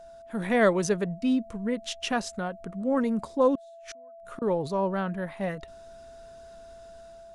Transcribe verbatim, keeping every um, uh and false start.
Her hair was of a deep, rich chestnut, but worn in close, short curls all round her head.